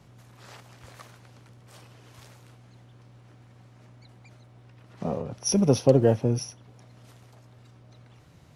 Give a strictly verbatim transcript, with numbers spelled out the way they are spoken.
Oh, let's see what this photograph is.